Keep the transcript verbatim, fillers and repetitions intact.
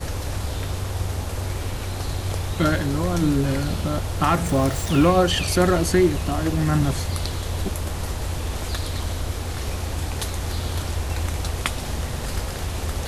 آه، اللي هو ال- آه، عارفه عارفه اللي هو الشخصية الرئيسية بتاع ايرون مان نفسه.